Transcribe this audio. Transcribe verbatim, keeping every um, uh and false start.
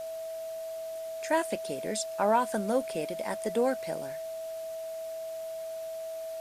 Trafficators are often located at the door pillar.